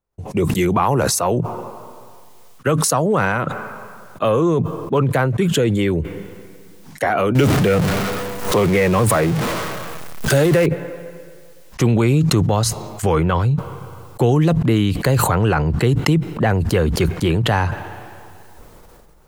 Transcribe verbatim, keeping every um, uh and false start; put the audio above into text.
được dự báo là xấu. Rất xấu ạ. À. Ở Balkan tuyết rơi nhiều. Cả ở Đức nữa. Tôi nghe nói vậy. Thế đấy. Trung úy Dubos vội nói, cố lấp đi cái khoảng lặng kế tiếp đang chờ chực diễn ra.